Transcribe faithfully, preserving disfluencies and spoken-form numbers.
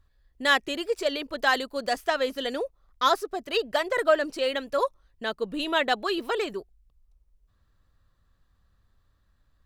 నా తిరిగి చెల్లింపు తాలూకు దస్తావేజులను ఆసుపత్రి గందరగోళం చేయడంతో నాకు బీమా డబ్బు ఇవ్వలేదు.